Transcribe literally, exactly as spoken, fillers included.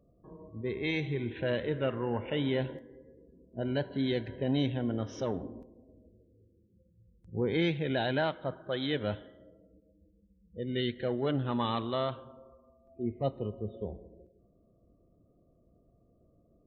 بإيه الفائدة الروحية التي يجتنيها من الصوم، وإيه العلاقة الطيبة اللي يكونها مع الله في فترة الصوم.